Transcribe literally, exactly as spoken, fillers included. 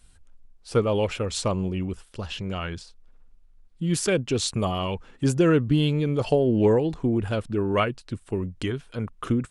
said Aloshar suddenly with flashing eyes. You said just now, is there a being in the whole world who would have the right to forgive and could